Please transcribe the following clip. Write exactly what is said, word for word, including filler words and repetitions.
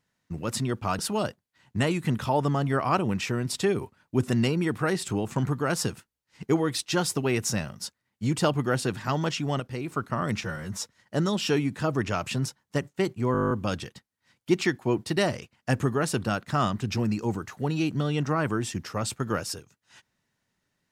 What's in your pod? Guess what? Now you can call them on your auto insurance too with the Name Your Price tool from Progressive. It works just the way it sounds. You tell Progressive how much you want to pay for car insurance, and they'll show you coverage options that fit your budget. Get your quote today at Progressive dot com to join the over twenty-eight million drivers who trust Progressive.